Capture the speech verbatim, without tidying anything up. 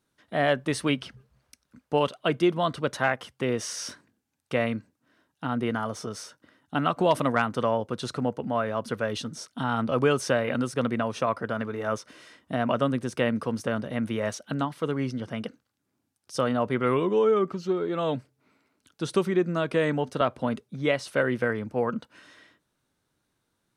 uh, this week. But I did want to attack this game and the analysis and not go off on a rant at all, but just come up with my observations. And I will say, and this is going to be no shocker to anybody else, um, I don't think this game comes down to M V S, and not for the reason you're thinking. So, you know, people are like, oh yeah, because, uh, you know, the stuff you did in that game up to that point, yes, very, very important.